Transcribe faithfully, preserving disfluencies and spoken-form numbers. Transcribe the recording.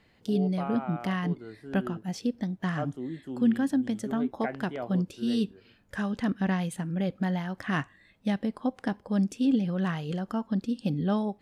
กินในเรื่องของการประกอบอาชีพต่างๆคุณก็จำเป็นจะต้องคบกับคนที่เขาทำอะไรสำเร็จมาแล้วค่ะอย่าไปคบกับคนที่เหลวไหลแล้วก็คนที่เห็นโลก